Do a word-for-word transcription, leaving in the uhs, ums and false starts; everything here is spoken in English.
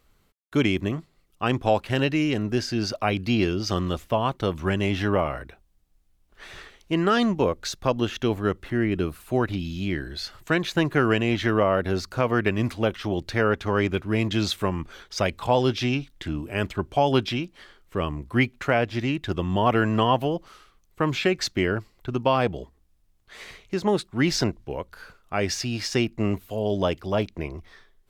Good evening. I'm Paul Kennedy, and this is Ideas on the Thought of René Girard. In nine books published over a period of forty years, French thinker René Girard has covered an intellectual territory that ranges from psychology to anthropology, from Greek tragedy to the modern novel, from Shakespeare to the Bible. His most recent book, I See Satan Fall Like Lightning,